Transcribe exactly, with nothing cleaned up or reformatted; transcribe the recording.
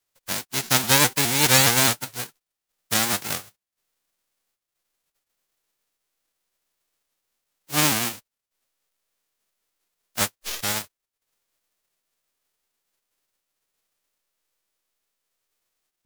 कि समझाते ही रहेगा तो फिर क्या मतलब। हम्म, अच्छा।